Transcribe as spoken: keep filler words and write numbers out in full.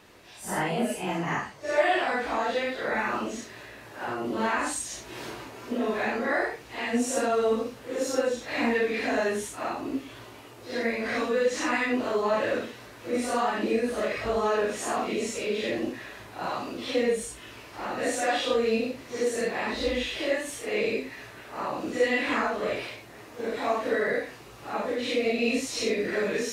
science and math. We started our project around um, last November, and so this was kind of because um, during COVID time, a lot of, we saw in news like a lot of Southeast Asian um, kids, um, especially disadvantaged kids, they um, didn't have like the proper opportunities to go to school.